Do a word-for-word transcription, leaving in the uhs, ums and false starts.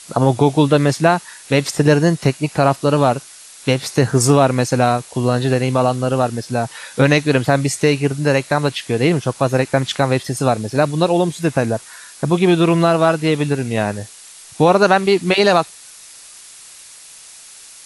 Ama Google'da mesela web sitelerinin teknik tarafları var. Web site hızı var mesela. Kullanıcı deneyim alanları var mesela. Örnek veriyorum, sen bir siteye girdiğinde reklam da çıkıyor değil mi? Çok fazla reklam çıkan web sitesi var mesela. Bunlar olumsuz detaylar. Ya bu gibi durumlar var diyebilirim yani. Bu arada ben bir maile bak